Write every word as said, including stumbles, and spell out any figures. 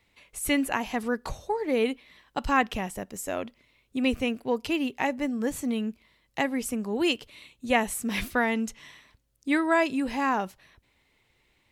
since I have recorded a podcast episode. You may think, well, Katie, I've been listening every single week. Yes, my friend, you're right, you have.